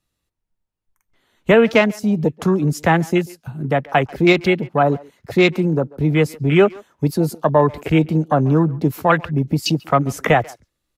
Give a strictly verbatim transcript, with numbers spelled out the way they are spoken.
Here we can see the two instances that I created while creating the previous video, which was about creating a new default V P C from scratch.